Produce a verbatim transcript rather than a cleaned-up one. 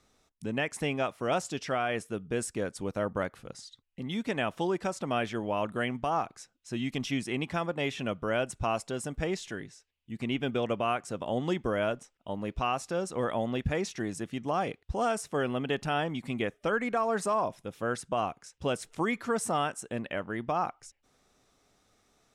The next thing up for us to try is the biscuits with our breakfast. And you can now fully customize your wild grain box, so you can choose any combination of breads, pastas, and pastries. You can even build a box of only breads, only pastas, or only pastries if you'd like. Plus, for a limited time, you can get thirty dollars off the first box, plus free croissants in every box.